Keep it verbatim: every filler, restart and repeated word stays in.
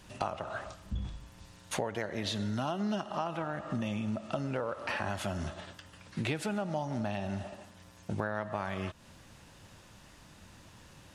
other. For there is none other name under heaven given among men whereby